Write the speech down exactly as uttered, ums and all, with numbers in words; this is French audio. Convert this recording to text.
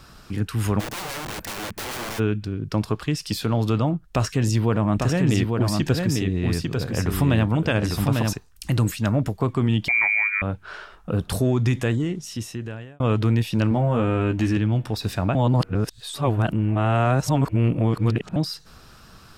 malgré tout volontaire de, de, d'entreprises qui se lancent dedans parce qu'elles y voient leur intérêt, mais voient aussi, leur parce intérêt mais aussi parce qu'elles le font de manière volontaire, elles, elles le font de manière forcée. Et donc finalement, pourquoi communiquer euh, euh, trop détaillé si c'est derrière euh, donner finalement euh, des éléments pour se faire mal.